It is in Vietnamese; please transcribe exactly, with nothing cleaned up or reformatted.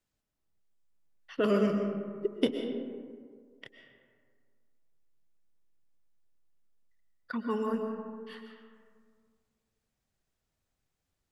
Ừ. Không không ơi.